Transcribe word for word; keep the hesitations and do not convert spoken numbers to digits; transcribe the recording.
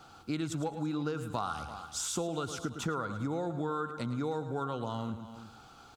It is what we live by. Sola Scriptura, your word and your word alone.